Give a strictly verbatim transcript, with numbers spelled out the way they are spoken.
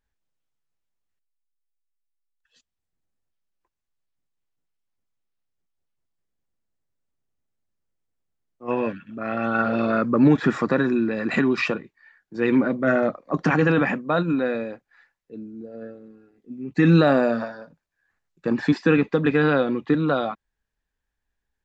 اه ب- بموت في الفطار ال- الحلو الشرقي. زي ما ب... اكتر حاجات اللي بحبها ال... ال... النوتيلا. كان في فطيره جبت قبل كده نوتيلا.